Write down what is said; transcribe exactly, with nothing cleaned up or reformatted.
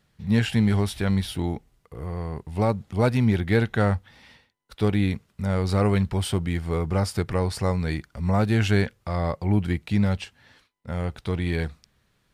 Dnešnými hostiami sú Vlad, Vladimír Gerka, ktorý zároveň pôsobí v Bratstve pravoslavnej mládeže, a Ludvík Kinač, ktorý je